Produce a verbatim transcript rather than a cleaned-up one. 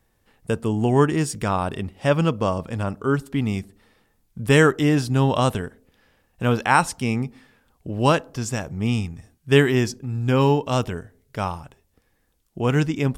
that the Lord is God in heaven above and on earth beneath. There is no other. And I was asking, what does that mean? There is no other God. What are the